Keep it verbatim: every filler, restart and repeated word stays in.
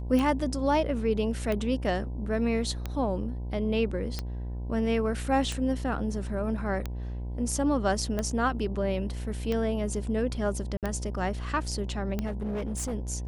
We had the delight of reading Frederica Bremer's Home and Neighbors when they were fresh from the fountains of her own heart, and some of us must not be blamed for feeling as if no tales of domestic life half so charming have been written since.